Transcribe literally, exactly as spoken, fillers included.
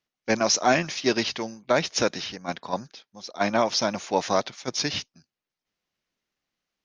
Wenn aus allen vier Richtungen gleichzeitig jemand kommt, muss einer auf seine Vorfahrt verzichten.